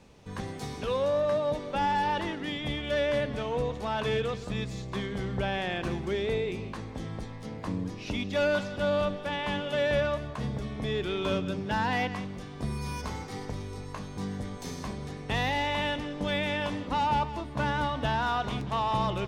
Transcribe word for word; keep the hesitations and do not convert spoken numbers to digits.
Nobody really knows why little sister ran away. She just up and left in the middle of the night. And when Papa found out, he hollered,